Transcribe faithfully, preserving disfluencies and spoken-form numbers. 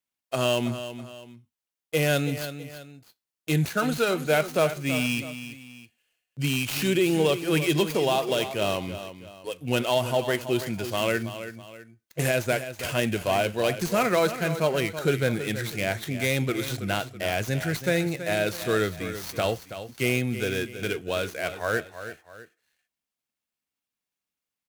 Um, and in terms of that stuff, the the shooting look like it looks a lot like um when All Hell Breaks Loose in Dishonored. It has that kind of vibe where, like, Dishonored always kind of felt like it could have been an interesting action game, but it was just not as interesting as sort of the stealth game that it that it was at heart.